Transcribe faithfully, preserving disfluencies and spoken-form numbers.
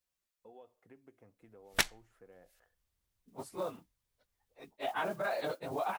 هو الكريب كان كده، هو ما فيهوش فراخ. اصلا عارف بقى هو